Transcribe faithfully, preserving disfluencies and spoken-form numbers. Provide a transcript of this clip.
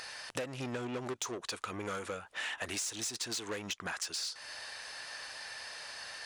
Then he no longer talked of coming over, and his solicitors arranged matters.